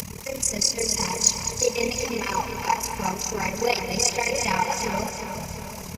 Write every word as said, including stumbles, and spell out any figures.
and sisters hatched. They didn't come out as folks right away. They started out to